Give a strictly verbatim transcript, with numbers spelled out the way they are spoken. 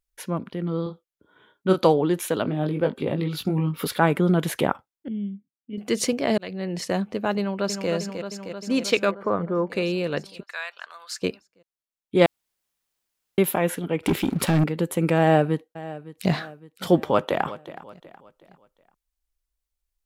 som om det er noget, noget dårligt, selvom jeg alligevel bliver en lille smule forskrækket, når det sker. Mm. Det tænker jeg heller ikke, når det er. Det er bare lige nogen, der skal, nogen, der skal, der skal, der skal lige tjekke op på, om du er okay, eller de kan gøre et eller andet måske. Ja, det er faktisk en rigtig fin tanke. Det tænker jeg, jeg vil, jeg vil, ja. jeg vil tro på, at det er.